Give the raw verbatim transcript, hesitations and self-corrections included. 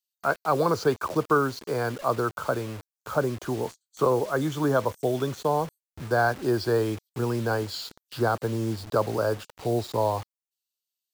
I, I want to say clippers and other cutting cutting tools. So I usually have a folding saw that is a really nice Japanese double-edged pole saw.